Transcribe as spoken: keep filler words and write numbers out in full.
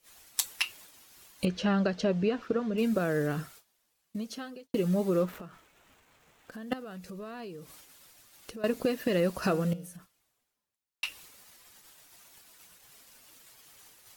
Ekyanga kya Biafra omuri Mbarara n'ekyanga ekirimu oburofa kandi abantu baayo tibarikwefeerayo kuhaboneza.